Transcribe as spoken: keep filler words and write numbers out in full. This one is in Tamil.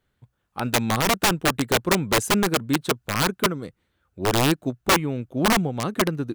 அந்த மாரத்தான் போட்டிக்கு அப்புறம் பெசன்ட் நகர் பீச்ச பார்க்கணுமே, ஒரே குப்பையும் கூளமுமா கிடந்தது.